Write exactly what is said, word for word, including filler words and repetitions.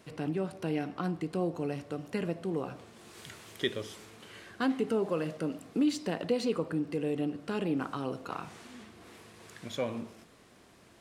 johtaja Antti Toukolehto, tervetuloa. Kiitos. Antti Toukolehto, mistä Desiko-kynttilöiden tarina alkaa? No, se on